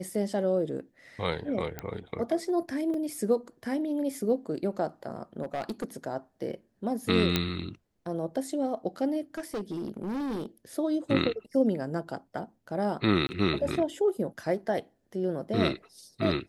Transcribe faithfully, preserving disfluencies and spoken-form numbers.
エッセンシャルオイル。はいはいで、はいはい。私のタイムにすごく、タイミングにすごく良かったのがいくつかあって、まうず、ーん。あの、私はお金稼ぎにそういうう方法ん。で興味がなかったから、うん。うん。私は商品を買いたいっていうのうん。で、うで、ん。